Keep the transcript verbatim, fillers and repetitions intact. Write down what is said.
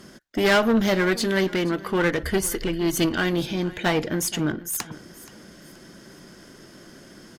The album had originally been recorded acoustically using only hand-played instruments.